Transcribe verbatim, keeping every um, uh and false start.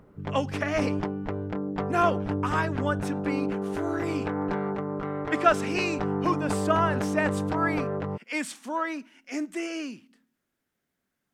okay. No, I want to be free. Because he who the Son sets free is free indeed.